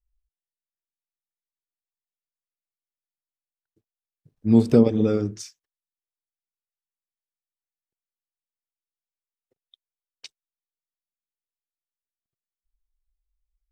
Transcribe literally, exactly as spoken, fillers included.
Muhtemelen evet.